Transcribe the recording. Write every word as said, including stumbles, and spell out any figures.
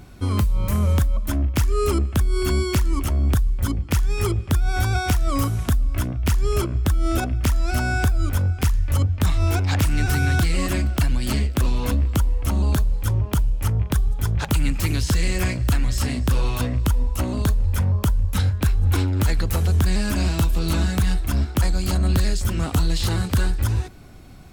Jeg går bare mere og forlanger. Jeg går gjerne læse med alle chanter.